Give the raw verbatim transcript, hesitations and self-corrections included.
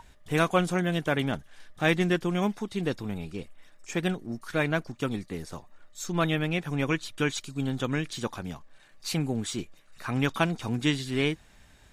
백악관 설명에 따르면 바이든 대통령은 푸틴 대통령에게 최근 우크라이나 국경 일대에서 수만여 명의 병력을 집결시키고 있는 점을 지적하며 침공 시 강력한 경제 제재에